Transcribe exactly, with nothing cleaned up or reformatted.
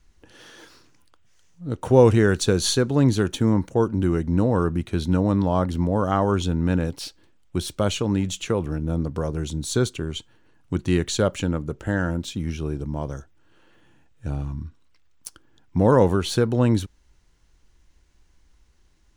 a quote here. It says, siblings are too important to ignore because no one logs more hours and minutes with special needs children than the brothers and sisters, with the exception of the parents, usually the mother. Um, moreover, siblings